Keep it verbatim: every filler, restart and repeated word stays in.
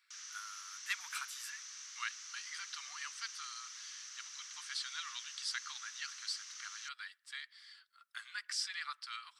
Euh, démocratisé. Ouais, bah exactement. Et en fait, il euh, y a beaucoup de professionnels aujourd'hui qui s'accordent à dire que cette période a été un accélérateur